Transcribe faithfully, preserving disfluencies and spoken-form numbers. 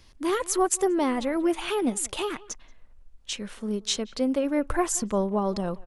That's what's the matter with Hannah's cat," cheerfully chipped in the irrepressible Waldo.